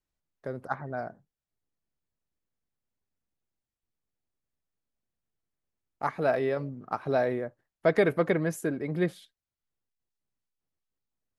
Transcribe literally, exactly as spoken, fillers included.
كانت احلى احلى ايام، احلى ايام. فاكر فاكر مس الانجليش.